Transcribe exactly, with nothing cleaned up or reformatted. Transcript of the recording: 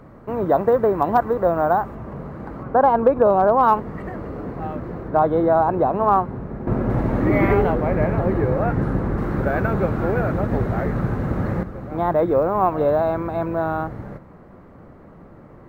Dẫn tiếp đi, Mẫn hết biết đường rồi đó. Tới đây anh biết đường rồi đúng không? Ờ. Rồi vậy giờ anh dẫn đúng không? Nga là phải để nó ở giữa, để nó gần cuối là nó tụt đẩy. Nga để giữa đúng không? Vậy em em